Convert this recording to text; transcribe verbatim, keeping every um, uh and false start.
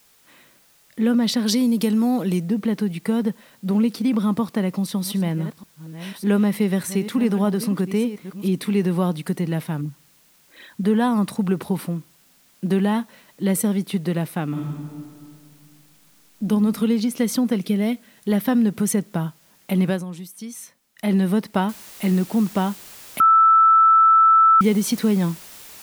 L'homme a chargé inégalement les deux plateaux du code dont l'équilibre importe à la conscience humaine. L'homme a fait verser tous les droits de son côté et tous les devoirs du côté de la femme. De là un trouble profond. De là la servitude de la femme. Dans notre législation telle qu'elle est, la femme ne possède pas, elle n'est pas en justice, elle ne vote pas, elle ne compte pas. Il y a des citoyens,